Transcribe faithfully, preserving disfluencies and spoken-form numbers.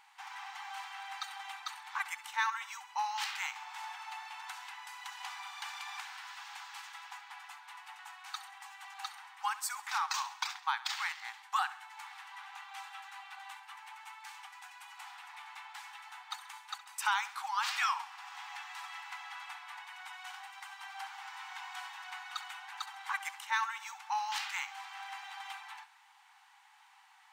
I can counter you all day. One two combo, my bread and butter. Taekwondo. I can counter you all day.